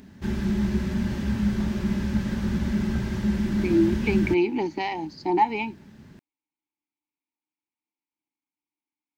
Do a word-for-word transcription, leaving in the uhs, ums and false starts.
Sí, qué increíble, o sea, suena bien.